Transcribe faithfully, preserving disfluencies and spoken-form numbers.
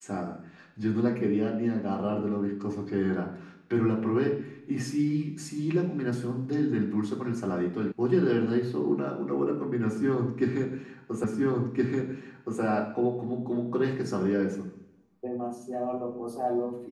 O sea, yo no la quería ni agarrar de lo viscoso que era, pero la probé. Y sí, sí, la combinación del, del dulce con el saladito, del, oye, de verdad hizo una, una buena combinación. Que, o sea, que, o sea, ¿cómo, cómo, cómo crees que sabría eso? demasiado loco. O sea, lo